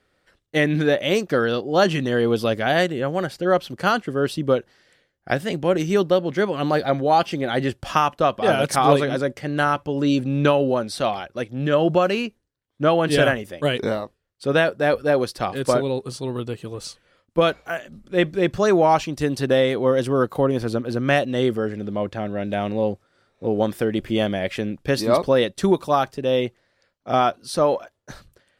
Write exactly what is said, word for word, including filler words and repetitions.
And the anchor, the Legendary, was like, I, I want to stir up some controversy, but I think Buddy Hield double dribble. I'm like, I'm watching it. I just popped up. Yeah, that's I was like, I was like, cannot believe no one saw it. Like nobody, no one yeah, said anything. Right. Yeah. So that that that was tough. It's but, a little, it's a little ridiculous. But I, they they play Washington today, or as we're recording this, as a, as a matinee version of the Motown Rundown, a little little one thirty p.m. action. Pistons yep. play at two o'clock today. Uh, so.